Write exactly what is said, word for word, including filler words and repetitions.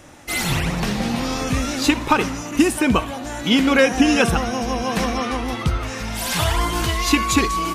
십팔 일 디셈버 이 노래 들려서. 십칠 일